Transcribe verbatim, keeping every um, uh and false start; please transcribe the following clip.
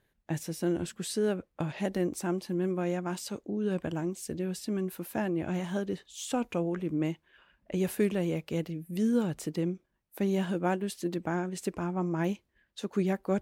Altså sådan at skulle sidde og have den samtale med dem, hvor jeg var så ude af balance. Det var simpelthen forfærdeligt, og jeg havde det så dårligt med, at jeg følte, at jeg gav det videre til dem. For jeg havde bare lyst til det bare, hvis det bare var mig, så kunne jeg godt